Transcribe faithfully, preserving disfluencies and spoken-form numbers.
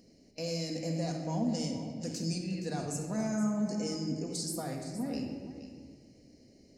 And in that moment, the community that I was around, and it was just like, great.